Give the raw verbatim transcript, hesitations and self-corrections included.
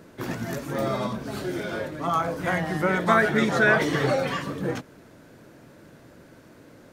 Bye. Thank you very much. Bye, Peter.